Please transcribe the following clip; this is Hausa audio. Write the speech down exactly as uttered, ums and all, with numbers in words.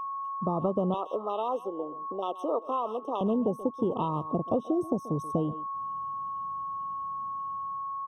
Baba Gana Umar Zulum na taimakawa mutanen da suke a ƙarƙashinsa sosai.